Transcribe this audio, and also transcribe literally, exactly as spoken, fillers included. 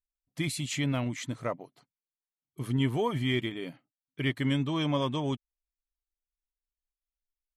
Тысячи научных работ. В него верили. Рекомендуя молодого